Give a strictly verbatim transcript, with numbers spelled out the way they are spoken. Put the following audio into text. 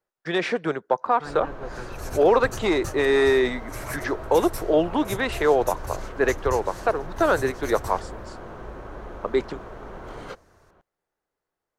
güneşe dönüp bakarsa oradaki e, gücü alıp olduğu gibi şeye odaklar, direktöre odaklar ve muhtemelen direktörü yakarsınız. Belki